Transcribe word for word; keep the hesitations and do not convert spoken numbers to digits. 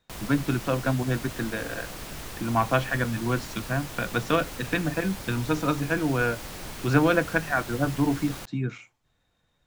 وبنته اللي بتقف جنبه هي البت اللي اللي ما اعطاش حاجه من الورث، فاهم؟ بس هو الفيلم حلو، المسلسل قصدي حلو و... وزي ما بقول لك فتحي عبد الوهاب دوره فيه خطير.